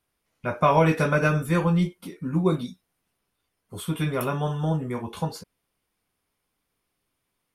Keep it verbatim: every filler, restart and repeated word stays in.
La parole est à Madame Véronique Louwagie, pour soutenir l'amendement numéro trente-sept.